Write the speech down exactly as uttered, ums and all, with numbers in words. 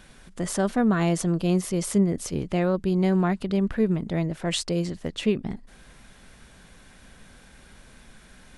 If the sulfur-miasm gains the ascendancy, there will be no marked improvement during the first days of the treatment.